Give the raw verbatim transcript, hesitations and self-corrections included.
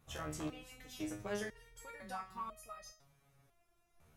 on T V because she's a pleasure. Twitter dot com slash